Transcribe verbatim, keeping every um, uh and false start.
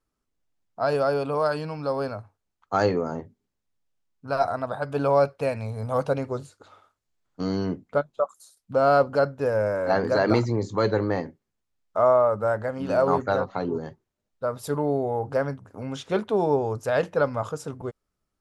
ايوه ايوه، اللي هو عيونه ملونة. ايوه ايوه. لا انا بحب اللي هو التاني، اللي هو تاني جزء. امم. كان شخص ده بجد. ذا بجد. اميزنج سبايدر مان. اه ده جميل امم، هو قوي فعلا بجد. حلو يعني. تمثيله جامد، ومشكلته زعلت لما خسر جوي.